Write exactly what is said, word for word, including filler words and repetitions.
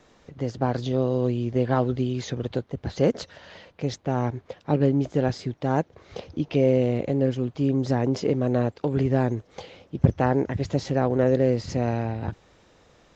d'esbarjo i de gaudi, sobretot de passeig, que està al bell mig de la ciutat i que en els últims anys hem anat oblidant. I per tant, aquesta serà una de les eh,